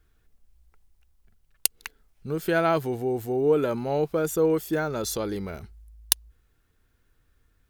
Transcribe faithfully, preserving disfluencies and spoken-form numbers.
Nufiala vovovowo le Mawu ƒe sewo fiam le sɔlime.